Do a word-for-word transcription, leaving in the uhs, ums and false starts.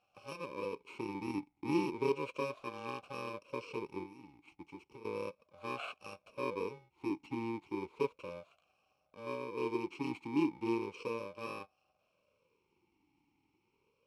haven't actually re-registered for the Utah Christian Elite, which is coming up this October thirteenth through fifteenth. I will get a chance to meet Daniel Sanders.